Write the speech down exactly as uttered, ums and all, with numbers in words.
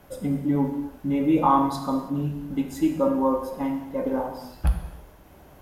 Include Navy Arms Company, Dixie Gun Works, and Cabela's.